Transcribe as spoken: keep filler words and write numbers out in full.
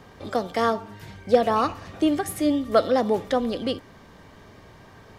còn cao. Do đó, tiêm vaccine vẫn là một trong những biện